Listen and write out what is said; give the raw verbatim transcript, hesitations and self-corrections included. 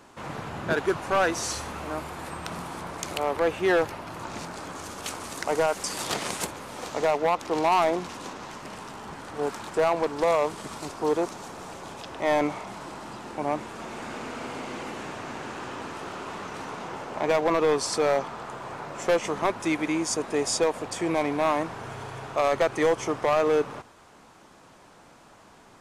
at a good price. You know, uh, right here, I got I got Walk the Line with Down with Love included, and hold on, I got one of those uh, treasure hunt D V Ds that they sell for two ninety-nine. Uh, I got the ultraviolet